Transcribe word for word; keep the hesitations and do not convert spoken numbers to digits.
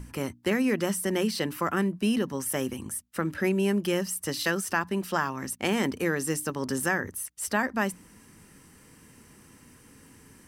They're your destination for unbeatable savings, from premium gifts to show-stopping flowers and irresistible desserts. Start by